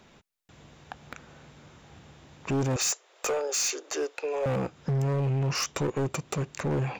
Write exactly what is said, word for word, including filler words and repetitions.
Перестань сидеть на нем, ну что это такое?